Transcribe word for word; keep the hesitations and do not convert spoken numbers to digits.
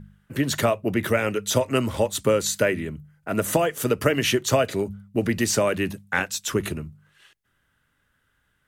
Champions Cup will be crowned at Tottenham Hotspur Stadium, and the fight for the Premiership title will be decided at Twickenham.